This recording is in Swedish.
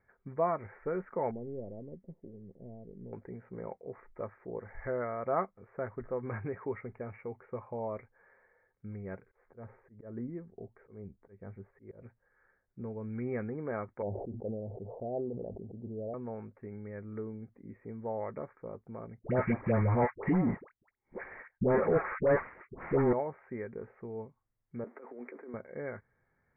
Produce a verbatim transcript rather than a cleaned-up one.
Varför ska man göra meditation är någonting som jag ofta får höra, särskilt av människor som kanske också har mer stressiga liv och som inte kanske ser någon mening med att bara sitta med sig själv eller att integrera någonting mer lugnt i sin vardag för att man kanske har tid. Men ofta som jag ser det så meditation kan till och med öka